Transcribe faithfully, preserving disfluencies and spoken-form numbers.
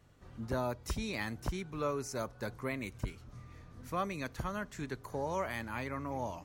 The T N T blows up the granite, forming a tunnel to the core and iron ore.